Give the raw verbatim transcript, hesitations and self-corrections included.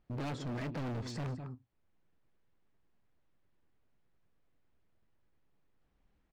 ده سمعتها نفسها.